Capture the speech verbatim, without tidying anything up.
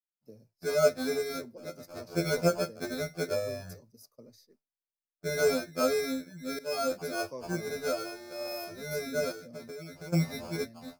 the what are the scholarships of the weight of the scholarship. As covered,